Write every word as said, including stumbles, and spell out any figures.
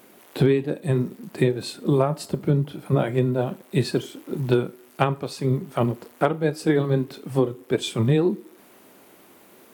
Tweede en tevens laatste punt van de agenda is er de aanpassing van het arbeidsreglement voor het personeel.